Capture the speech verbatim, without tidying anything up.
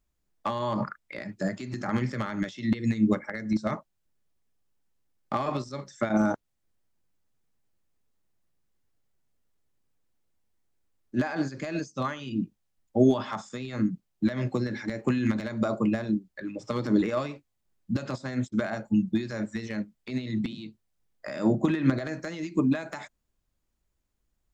اه يعني انت اكيد اتعاملت مع الماشين ليرنينج والحاجات دي صح؟ اه بالظبط ف لا الذكاء الاصطناعي هو حرفيا لا من كل الحاجات، كل المجالات بقى كلها المرتبطه بالاي اي، داتا ساينس بقى، كمبيوتر فيجن، ان ال بي، وكل المجالات التانيه دي كلها تحت